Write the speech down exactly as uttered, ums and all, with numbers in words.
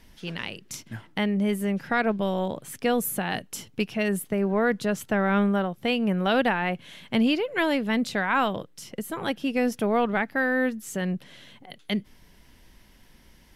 Knight yeah. and his incredible skill set, because they were just their own little thing in Lodi, and he didn't really venture out. It's not like he goes to world records and and